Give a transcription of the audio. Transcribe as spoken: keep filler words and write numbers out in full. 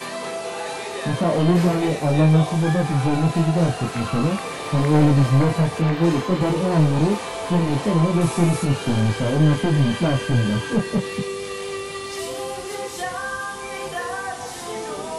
Mesela olur da hani Allah nasip ederse cennete gidersek mesela, hani öyle bir ziyaret hakkımız olursa gariban olanları cennette bana gösterirsin istiyorum mesela. Onlar çok mutlu aslında.